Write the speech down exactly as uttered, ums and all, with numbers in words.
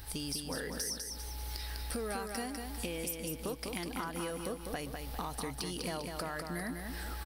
these words. Puraka is a book and audiobook by author D L Gardner,